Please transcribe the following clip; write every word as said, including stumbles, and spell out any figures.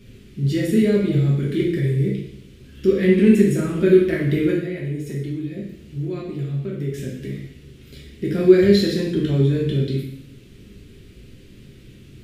जैसे ही आप यहाँ पर क्लिक करेंगे तो एंट्रेंस एग्ज़ाम का जो टाइम टेबल है यानी शेड्यूल है वो आप यहाँ पर देख सकते हैं। लिखा हुआ है सेशन टू थाउजेंड ट्वेंटी